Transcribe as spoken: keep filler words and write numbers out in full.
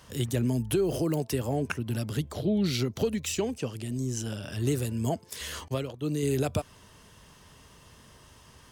Également de Roland Terrancle de la Brique Rouge Production qui organise l'événement. On va leur donner la parole.